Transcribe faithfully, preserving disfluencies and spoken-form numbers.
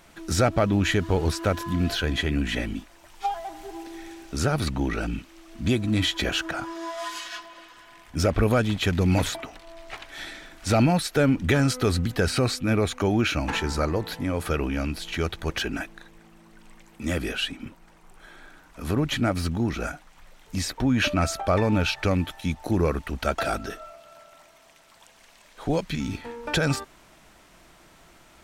zapadł się po ostatnim trzęsieniu ziemi. Za wzgórzem biegnie ścieżka. Zaprowadzi cię do mostu. Za mostem gęsto zbite sosny rozkołyszą się zalotnie, oferując ci odpoczynek. Nie wierz im. Wróć na wzgórze i spójrz na spalone szczątki kurortu Takady. Chłopi często